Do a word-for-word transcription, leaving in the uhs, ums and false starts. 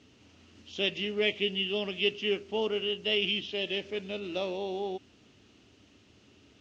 Said, you reckon you're going to get your quota today? He said, if in the Lord